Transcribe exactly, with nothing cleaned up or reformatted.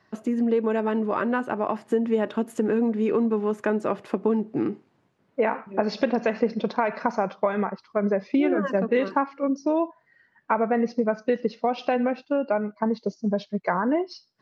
aus diesem Leben oder wann woanders, aber oft sind wir ja trotzdem irgendwie unbewusst ganz oft verbunden. Ja, also ich bin tatsächlich ein total krasser Träumer. Ich träume sehr viel ja, und sehr bildhaft und so. Aber wenn ich mir was bildlich vorstellen möchte, dann kann ich das zum Beispiel gar nicht.